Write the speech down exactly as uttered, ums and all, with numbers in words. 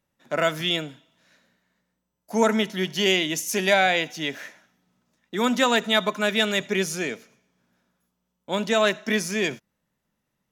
раввин, кормит людей, исцеляет их. И он делает необыкновенный призыв. Он делает призыв.